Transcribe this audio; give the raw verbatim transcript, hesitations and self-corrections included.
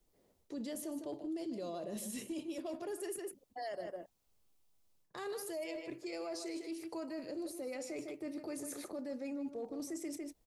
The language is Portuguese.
Podia ser um pouco melhor, assim, eu, pra ser sincera. Ah, não sei, porque eu achei que ficou, de... eu não sei, achei que teve coisas que ficou devendo um pouco, não sei se eles